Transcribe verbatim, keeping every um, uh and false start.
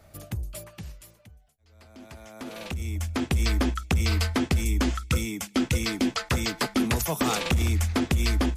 Deep, deep, deep, deep, deep, deep, deep,